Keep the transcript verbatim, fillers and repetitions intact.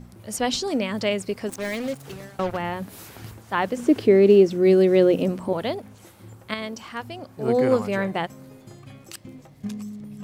especially nowadays because we're in this era where cybersecurity is really, really important, and having all of your investments